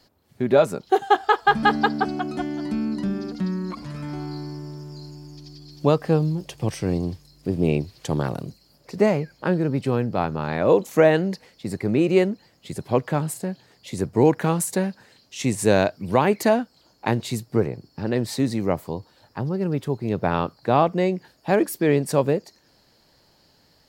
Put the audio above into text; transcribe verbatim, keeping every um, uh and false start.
Who doesn't? Welcome to Pottering with me, Tom Allen. Today, I'm going to be joined by my old friend. She's a comedian, she's a podcaster, she's a broadcaster, she's a writer, and she's brilliant. Her name's Susie Ruffle, and we're going to be talking about gardening, her experience of it,